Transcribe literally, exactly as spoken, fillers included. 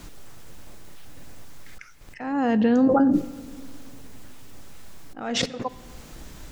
Caramba. Eu acho que eu vou